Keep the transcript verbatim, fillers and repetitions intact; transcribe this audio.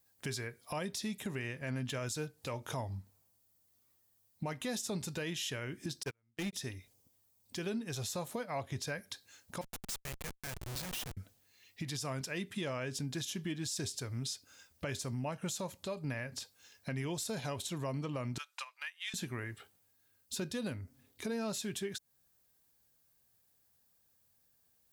visit I T Career Energizer dot com. My guest on today's show is Dylan Beattie. Dylan is a software architect, conference speaker and musician. He designs A P Is and distributed systems based on Microsoft dot net, and he also helps to run the London dot net user group. So Dylan, can I ask you to explain